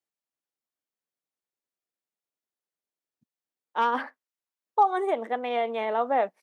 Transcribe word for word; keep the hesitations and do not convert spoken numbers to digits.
อา พอมันเห็นคะแนนไง แล้วแบบ